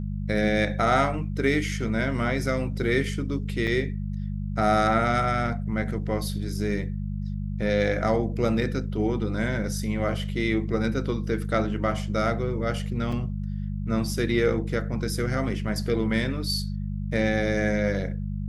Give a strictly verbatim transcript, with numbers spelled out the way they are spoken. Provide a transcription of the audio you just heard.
é, a um trecho, né? Mais a um trecho do que a, como é que eu posso dizer? É, ao planeta todo, né? Assim, eu acho que o planeta todo ter ficado debaixo d'água, eu acho que não, não seria o que aconteceu realmente, mas pelo menos é,